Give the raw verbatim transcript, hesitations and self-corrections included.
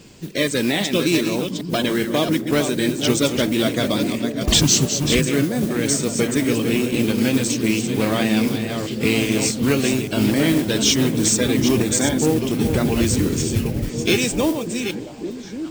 as a national hero by the Republic President Joseph Kabila Kabange. His remembrance, particularly in the ministry where I am, is really a man that should set a good example to the Congolese youth. It is no